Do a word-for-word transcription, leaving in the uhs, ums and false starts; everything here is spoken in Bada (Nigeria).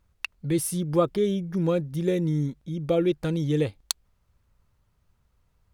Besi buake ijuma dileni ibalue tani yele.